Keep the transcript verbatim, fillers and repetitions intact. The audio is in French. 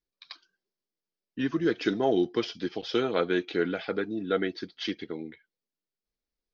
Il évolue actuellement au poste de défenseur avec l'Al Ahbani Limited Chittagong.